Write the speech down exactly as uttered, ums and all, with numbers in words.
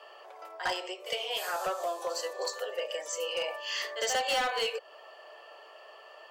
आइए देखते हैं यहाँ पर कौन कौन से पोस्ट पर वैकेंसी है। जैसा कि आप देख